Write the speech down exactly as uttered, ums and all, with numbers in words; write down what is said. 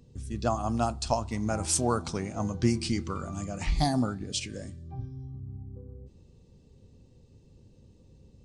If you don't, I'm not talking metaphorically. I'm a beekeeper and I got hammered yesterday.